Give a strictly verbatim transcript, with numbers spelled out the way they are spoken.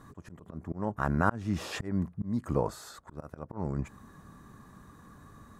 ottocentottantuno a Nagy Szemmiklós, scusate la pronuncia.